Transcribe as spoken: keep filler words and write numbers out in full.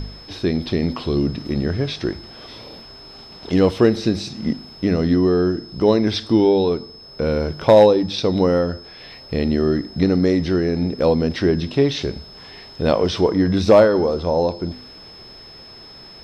thing to include in your history. You know, for instance, you, you know, you were going to school, uh, college somewhere, and you were going to major in elementary education. And that was what your desire was all up in